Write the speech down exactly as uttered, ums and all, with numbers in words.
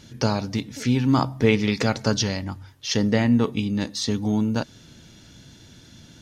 Più tardi firma per il Cartagena, scendendo in Segunda.